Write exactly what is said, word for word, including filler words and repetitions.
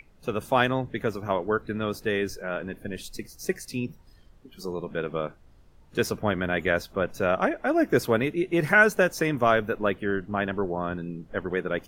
to the final because of how it worked in those days, uh, and it finished sixteenth, which was a little bit of a disappointment, I guess. But uh, I, I like this one. It, it it has that same vibe that like your My Number One and Every Way That I